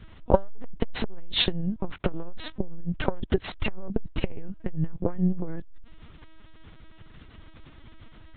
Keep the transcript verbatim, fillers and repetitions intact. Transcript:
all the desolation of the lost woman told this terrible tale in one word.